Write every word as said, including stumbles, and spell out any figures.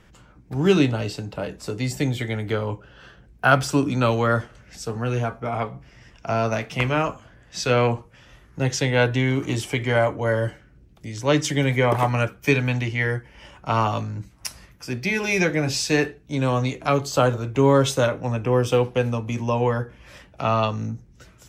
really nice and tight. So these things are going to go absolutely nowhere. So I'm really happy about how uh, that came out. So next thing I got to do is figure out where these lights are going to go, how I'm going to fit them into here. Um, because ideally they're going to sit, you know, on the outside of the door so that when the door's open, they'll be lower. Um,